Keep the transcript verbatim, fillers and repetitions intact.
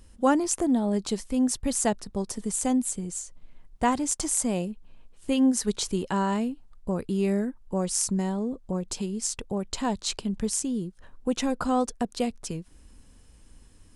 One is the knowledge of things perceptible to the senses, that is to say, things which the eye, or ear, or smell, or taste, or touch can perceive, which are called objective.